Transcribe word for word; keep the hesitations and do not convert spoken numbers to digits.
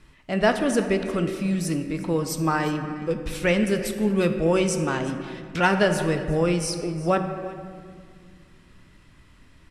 And that was a bit confusing because my friends at school were boys, my brothers were boys. What